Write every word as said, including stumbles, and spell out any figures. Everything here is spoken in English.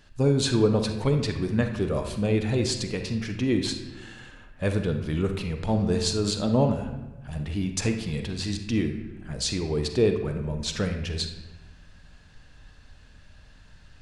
Those who were not acquainted with Nekhludoff made haste to get introduced, evidently looking upon this as an honour, and he taking it as his due, as he always did when among strangers.